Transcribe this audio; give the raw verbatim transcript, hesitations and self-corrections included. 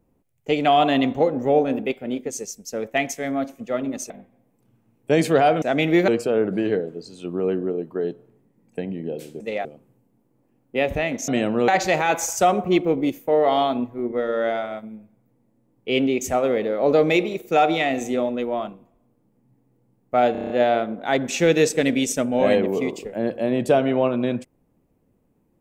taking on an important role in the Bitcoin ecosystem. So thanks very much for joining us. Thanks for having me. I mean, we're excited to be here. This is a really, really great thing you guys are doing. Yeah, so. yeah thanks. I mean, I'm really we actually had some people before on who were um, in the accelerator, although maybe Flavien is the only one. But um, I'm sure there's going to be some more hey, in the future. Anytime you want an intro.